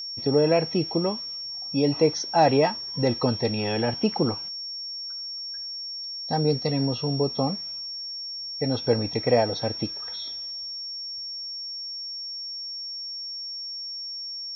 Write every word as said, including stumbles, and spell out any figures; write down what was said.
título del artículo y el text area del contenido del artículo. También tenemos un botón que nos permite crear los artículos.